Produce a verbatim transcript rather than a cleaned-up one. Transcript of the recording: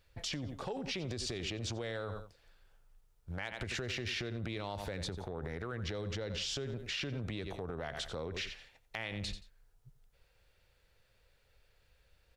to coaching decisions where Matt Patricia shouldn't be an offensive coordinator and Joe Judge shouldn't, shouldn't be a quarterback's coach, and